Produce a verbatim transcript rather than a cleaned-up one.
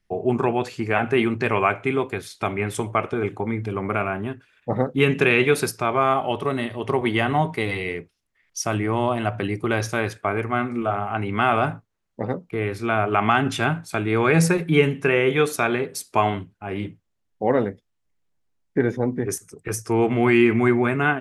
un robot gigante y un pterodáctilo, que es, también son parte del cómic del Hombre Araña. Ajá. Y entre ellos estaba otro, otro villano que salió en la película esta de Spider-Man, la animada, Ajá. que es la, la Mancha, salió ese, y entre ellos sale Spawn ahí. Órale, interesante. Est- estuvo muy, muy buena.